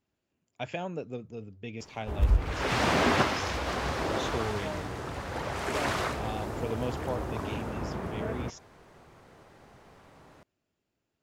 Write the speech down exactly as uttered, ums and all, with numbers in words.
I found that the, the, the biggest highlight of this story, um, for the most part, the game is very